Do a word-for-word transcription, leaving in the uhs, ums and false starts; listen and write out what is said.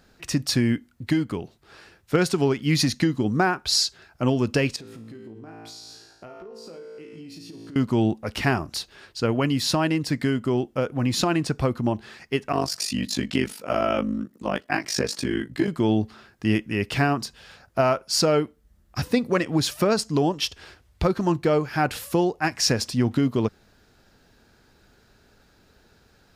To Google. First of all, it uses Google Maps and all the data from Google Maps, uh, but also it uses your Google account. So when you sign into Google, uh, when you sign into Pokemon, it asks you to give um, like access to Google, the the account. Uh, so I think when it was first launched, Pokemon Go had full access to your Google account.